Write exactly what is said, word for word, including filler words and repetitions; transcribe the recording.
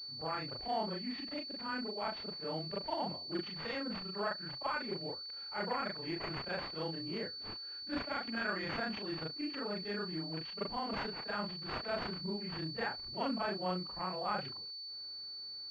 Brian De Palma, you should take the time to watch the film De Palma, which examines the director's body of work. Ironically, it's his best film in years. This documentary essentially is a feature-length interview in which De Palma sits down to discuss his movies in depth, one by one, chronologically.